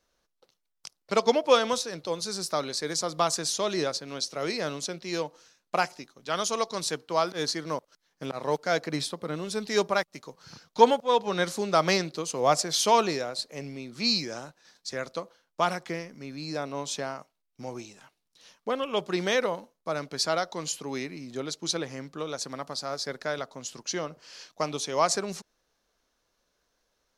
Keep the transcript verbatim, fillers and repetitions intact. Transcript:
Pero ¿cómo podemos entonces establecer esas bases sólidas en nuestra vida en un sentido práctico? Ya no solo conceptual de decir no, en la roca de Cristo, pero en un sentido práctico. ¿Cómo puedo poner fundamentos o bases sólidas en mi vida, cierto? Para que mi vida no sea movida. Bueno, lo primero para empezar a construir, y yo les puse el ejemplo la semana pasada acerca de la construcción, cuando se va a hacer un